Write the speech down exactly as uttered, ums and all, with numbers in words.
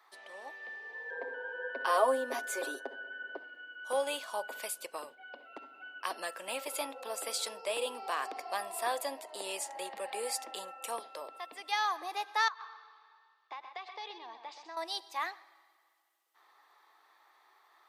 Aoi Matsuri, Holy Hawk Festival, a magnificent procession dating back one thousand years reproduced in Kyoto. 卒業おめでとう。たった一人の私のお兄ちゃん。